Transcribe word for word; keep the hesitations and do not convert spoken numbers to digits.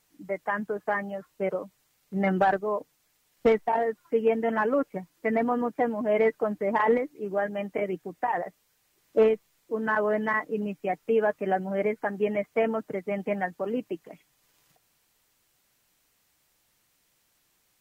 de tantos años, pero sin embargo se está siguiendo en la lucha. Tenemos muchas mujeres concejales, igualmente diputadas. Es una buena iniciativa que las mujeres también estemos presentes en las políticas.